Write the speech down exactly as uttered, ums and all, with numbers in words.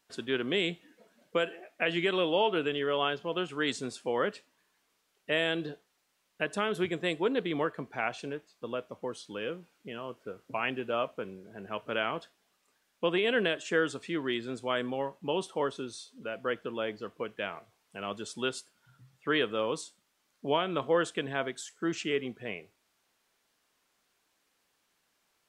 to do to me. But as you get a little older, then you realize, well, there's reasons for it. And at times we can think, wouldn't it be more compassionate to let the horse live, you know, to bind it up and, and help it out? Well, the internet shares a few reasons why more, most horses that break their legs are put down. And I'll just list three of those. One, the horse can have excruciating pain.